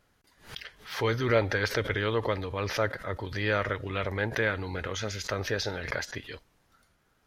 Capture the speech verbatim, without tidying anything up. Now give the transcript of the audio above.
Fue durante este periodo cuando Balzac acudía regularmente a numerosas estancias en el castillo.